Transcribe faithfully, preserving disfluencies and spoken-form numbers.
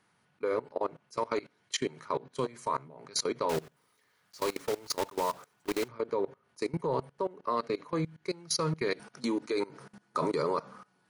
兩岸就係全球最繁忙嘅水道，所以封鎖嘅話會影響到整個東亞地區經商嘅要徑，咁樣啊，